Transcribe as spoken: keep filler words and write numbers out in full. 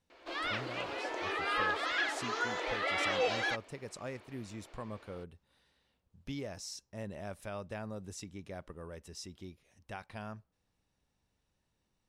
twenty dollars off your first C E purchase on N F L tickets. All you have to do is use promo code B S N F L. Download the SeatGeek app or go right to SeatGeek dot com.